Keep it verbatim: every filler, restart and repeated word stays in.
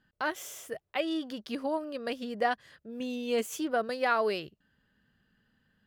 ꯑꯁ! ꯑꯩꯒꯤ ꯀꯤꯍꯣꯝꯒꯤ ꯃꯍꯤꯗ ꯃꯤ ꯑꯁꯤꯕ ꯑꯃ ꯌꯥꯎꯋꯦ꯫